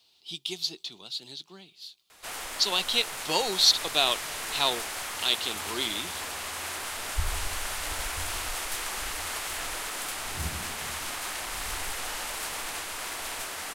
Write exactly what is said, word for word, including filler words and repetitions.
He gives it to us in his grace. So I can't boast about how I can breathe.